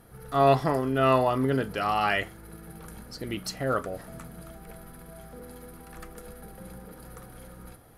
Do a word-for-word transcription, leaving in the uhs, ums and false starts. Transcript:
Oh no, I'm gonna die. It's gonna be terrible.